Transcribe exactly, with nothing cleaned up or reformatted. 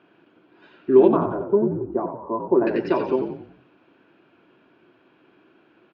罗马的宗主教和后来的教宗